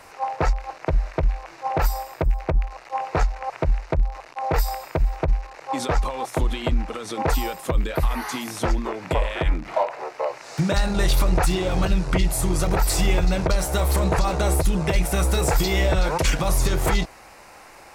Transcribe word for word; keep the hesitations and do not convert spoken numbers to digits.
Dieser Post wurde Ihnen präsentiert von der Anti-Sono-Gang. Männlich von dir, meinen Beat zu sabotieren. Dein bester Front war, dass du denkst, dass das wirkt. Was für Feed